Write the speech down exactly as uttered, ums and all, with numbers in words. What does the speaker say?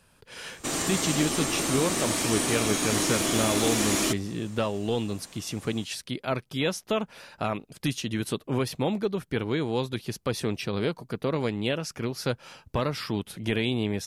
В тысяча девятьсот четвёртом свой первый концерт на лондонской, дал Лондонский симфонический оркестр. А в тысяча девятьсот восьмом году впервые в воздухе спасен человек, у которого не раскрылся парашют. Героинями